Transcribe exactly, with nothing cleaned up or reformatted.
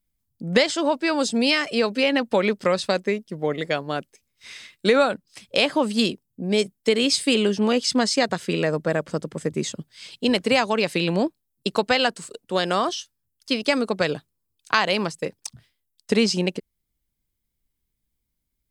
Δεν σου έχω πει όμως μία η οποία είναι πολύ πρόσφατη και πολύ γαμάτη. Λοιπόν, έχω βγει με τρεις φίλους μου, έχει σημασία τα φύλλα εδώ πέρα που θα τοποθετήσω. Είναι τρία αγόρια φίλοι μου, η κοπέλα του, του ενός και η δικιά μου η κοπέλα. Άρα είμαστε τρεις γυναίκες.